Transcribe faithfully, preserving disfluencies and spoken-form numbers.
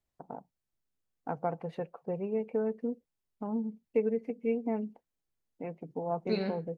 A parte da charcutaria, aquilo é tudo um frigorífico gigante. É tipo o walking cover.